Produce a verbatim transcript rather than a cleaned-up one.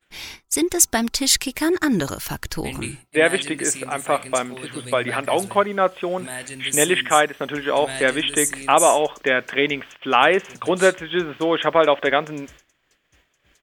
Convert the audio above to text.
sind es beim Tischkickern andere Faktoren. Sehr wichtig ist einfach beim Tischfußball die Hand-Augen-Koordination. Schnelligkeit ist natürlich auch sehr wichtig, aber auch der Trainingsfleiß. Grundsätzlich ist es so, ich habe halt auf der ganzen